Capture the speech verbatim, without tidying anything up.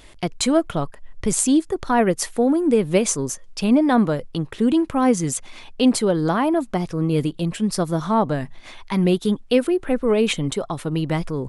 at two o'clock, perceived the pirates forming their vessels, ten in number, including prizes, into a line of battle near the entrance of the harbour, and making every preparation to offer me battle.